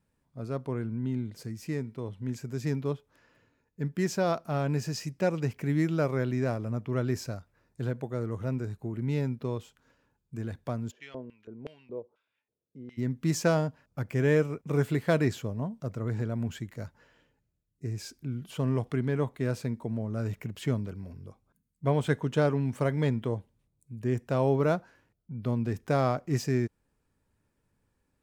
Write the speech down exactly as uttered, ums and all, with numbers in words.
allá por el mil seiscientos, mil setecientos, empieza a necesitar describir la realidad, la naturaleza. Es la época de los grandes descubrimientos, de la expansión del mundo, y empieza a querer reflejar eso, ¿no?, a través de la música. Es, son los primeros que hacen como la descripción del mundo. Vamos a escuchar un fragmento de esta obra donde está ese